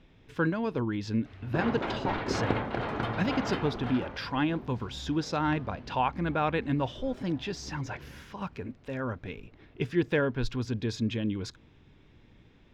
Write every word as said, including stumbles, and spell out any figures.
For no other reason than the talk segment. I think it's supposed to be a triumph over suicide by talking about it, and the whole thing just sounds like fucking therapy. If your therapist was a disingenuous